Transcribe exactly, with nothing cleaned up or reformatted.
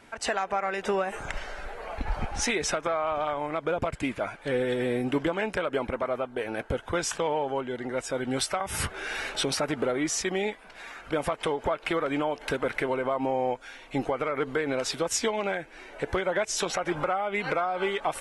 Ce l'ha parole tue. Sì, è stata una bella partita e indubbiamente l'abbiamo preparata bene, per questo voglio ringraziare il mio staff, sono stati bravissimi, abbiamo fatto qualche ora di notte perché volevamo inquadrare bene la situazione e poi i ragazzi sono stati bravi, bravi a